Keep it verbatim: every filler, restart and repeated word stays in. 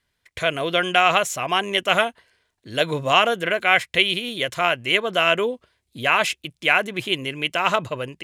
काष्ठनौदण्डाः सामान्यतः लघुभारदृढकाष्ठैः यथा देवदारु, याश् इत्यादिभिः निर्मिताः भवन्ति।